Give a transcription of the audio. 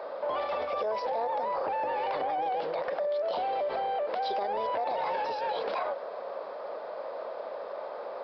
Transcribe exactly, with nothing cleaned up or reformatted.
卒業した後もたまに連絡が来て、気が向いたらランチしていた。